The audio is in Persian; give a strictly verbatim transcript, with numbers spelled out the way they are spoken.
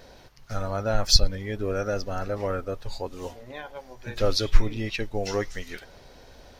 درآمد افسانه‌ای دولت از محل واردات خودرو. این تازه پولیه که گمرک میگیره.